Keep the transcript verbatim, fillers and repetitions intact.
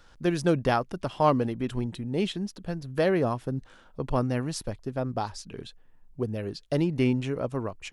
There is no doubt that the harmony between two nations depends very often upon their respective ambassadors, when there is any danger of a rupture.